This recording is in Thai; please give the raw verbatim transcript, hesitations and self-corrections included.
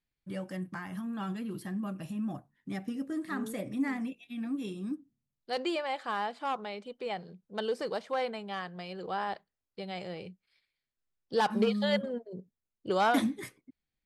เดียวกันไปห้องนอนก็อยู่ชั้นบนไปให้หมดเนี่ยพี่ก็เพิ่งอืทำเสร็จไม่นานนี้มเองน้องหญิง แล้วดีไหมคะชอบไหมที่เปลี่ยนมันรู้สึกว่าช่วยในงานไหมหรือว่ายังไงเอ่ยหลับอืดีขึ้นมหรือว่า